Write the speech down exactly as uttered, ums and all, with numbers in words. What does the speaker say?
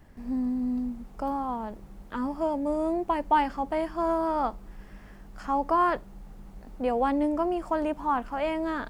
อืมก็เอาเหอะมึงปล่อยปล่อยเขาไปเหอะเขาก็เดี๋ยววันหนึ่งก็มีคนรีพอร์ตเขาเองอะ